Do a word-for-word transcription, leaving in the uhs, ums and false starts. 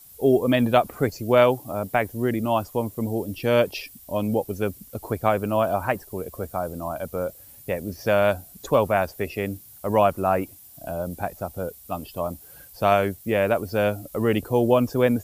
Autumn ended up pretty well. Uh, bagged a really nice one from Horton Church on what was a, a quick overnight. I hate to call it a quick overnighter, but yeah, it was uh, twelve hours fishing, arrived late, um, packed up at lunchtime. So yeah, that was a, a really cool one to end the